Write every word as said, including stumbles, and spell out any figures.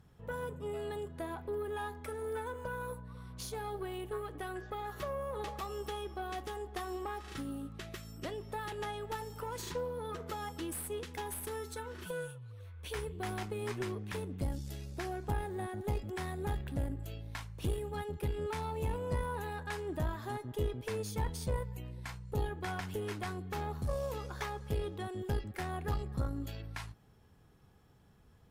Bất mình ta u la cần la mau sao về ru đang pa hu om dây ba dan tang mati ngân ta này wan có su ba isi kasur trong pi pi ba be ru pi dam por ba la lek nga lak len pi wan kan mau yang nga anda haki pi shat shat por ba pi dang pa hu ha pi don lut ka rong phang